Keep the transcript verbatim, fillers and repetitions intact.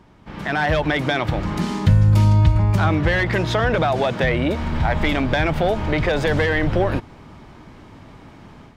and I help make Beneful. I'm very concerned about what they eat. I feed them Beneful because they're very important.